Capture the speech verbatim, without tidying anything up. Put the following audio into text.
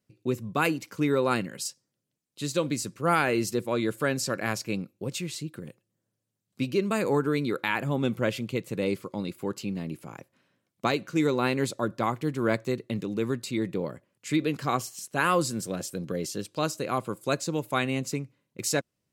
with Bite clear aligners. Just don't be surprised if all your friends start asking, what's your secret? Begin by ordering your at-home impression kit today for only fourteen ninety-five. Bite clear aligners are doctor-directed and delivered to your door. Treatment costs thousands less than braces, plus they offer flexible financing, accept